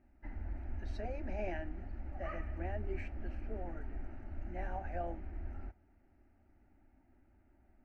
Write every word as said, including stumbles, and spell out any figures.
The same hand that had brandished the sword now held